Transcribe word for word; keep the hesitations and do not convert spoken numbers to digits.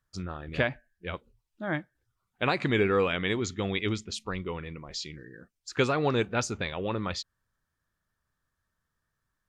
nine. Okay. Yeah. Yep. All right. And I committed early. I mean, it was going. It was the spring going into my senior year. It's because I wanted. That's the thing. I wanted my